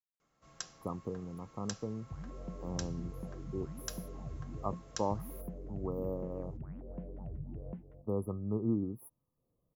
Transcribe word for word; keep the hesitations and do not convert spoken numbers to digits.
jumping and that kind of thing. And it's a boss where there's a move